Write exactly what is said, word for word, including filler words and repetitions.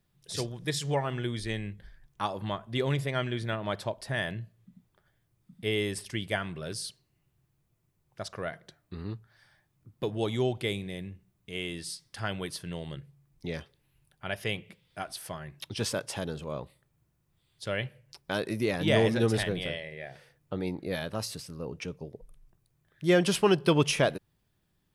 So this is where I'm losing out of my... The only thing I'm losing out of my top ten is three gamblers. That's correct. Mm-hmm. But what you're gaining is time waits for Norman. Yeah. And I think that's fine. Just at ten as well. Sorry? Uh, yeah, yeah, Norm, Norman's ten, going yeah, yeah, yeah. I mean, yeah, that's just a little juggle. Yeah, I just want to double check that